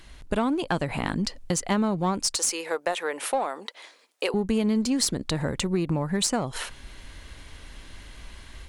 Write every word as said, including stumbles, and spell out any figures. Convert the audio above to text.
But on the other hand, as Emma wants to see her better informed, it will be an inducement to her to read more herself.